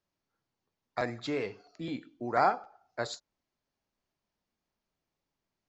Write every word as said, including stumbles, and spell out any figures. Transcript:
Alger i Orà es